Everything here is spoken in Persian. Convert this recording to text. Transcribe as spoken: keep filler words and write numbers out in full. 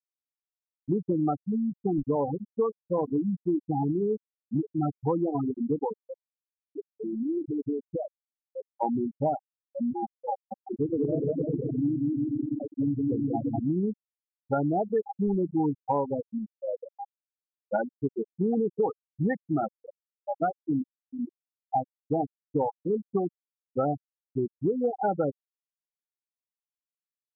یک همتی که ظاهر شد تا به این که همه نعمت‌های آینده باشد. این بهتر آموزتر و نه به خون گوزها و بیشتر بلکه به خون خود یک مرتبه فقط این از جنگ داخل شد و به جای ابد